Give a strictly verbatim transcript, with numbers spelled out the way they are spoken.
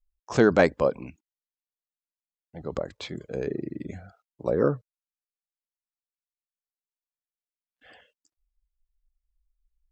clear bake button. Let me go back to a layer.